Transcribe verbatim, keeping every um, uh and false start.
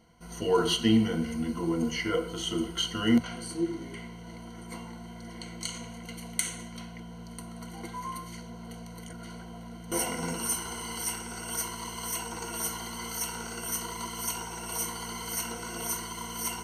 for a steam engine to go in the ship. This is extreme. Absolutely.